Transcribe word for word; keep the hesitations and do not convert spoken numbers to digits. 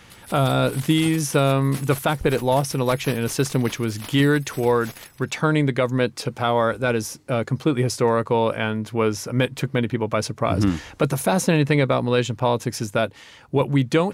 Uh, these, um, the fact that it lost an election in a system which was geared toward returning the government to power, that is uh, completely historical and was took many people by surprise. Mm-hmm. But the fascinating thing about Malaysian politics is that what we don't